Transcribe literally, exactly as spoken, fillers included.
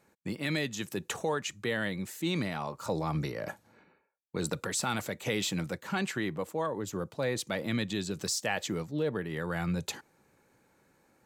The image of the torch-bearing female Columbia was the personification of the country before it was replaced by images of the Statue of Liberty around the turn.